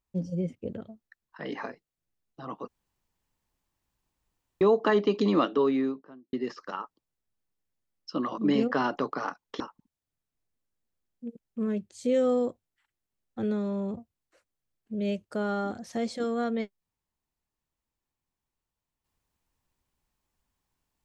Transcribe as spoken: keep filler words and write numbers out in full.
感じですけど。はいはい。なるほど。業界的にはどういう感じですか？そのメーカーとか。まあ、一応、あの、メーカー、最初はメ